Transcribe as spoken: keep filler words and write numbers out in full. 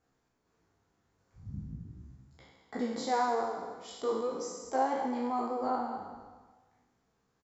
кричала чтобы встать не могла